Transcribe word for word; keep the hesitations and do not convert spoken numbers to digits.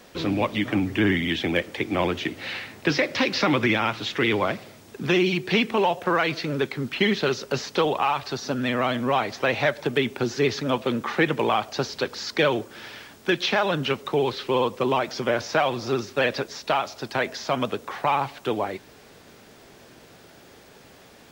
And what you can do using that technology. Does that take some of the artistry away? The people operating the computers are still artists in their own right. They have to be possessing of incredible artistic skill. The challenge, of course, for the likes of ourselves is that it starts to take some of the craft away.